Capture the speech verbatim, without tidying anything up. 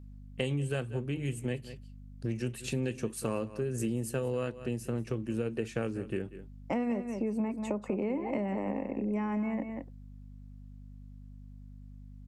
En güzel hobi yüzmek. Vücut için de çok sağlıklı. Zihinsel olarak da insanı çok güzel deşarj ediyor. Evet, yüzmek çok iyi. Ee, yani